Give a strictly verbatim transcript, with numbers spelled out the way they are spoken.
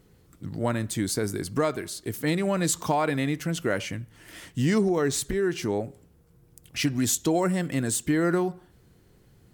one and two says this, brothers, if anyone is caught in any transgression, you who are spiritual should restore him in a spiritual